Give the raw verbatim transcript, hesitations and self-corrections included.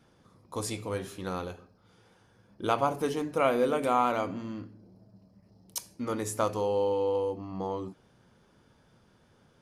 così come il finale. La parte centrale della gara mh, non è stato molto...